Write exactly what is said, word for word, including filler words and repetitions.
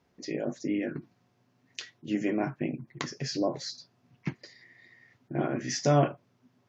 of the um, U V mapping is, is lost. Now, if you start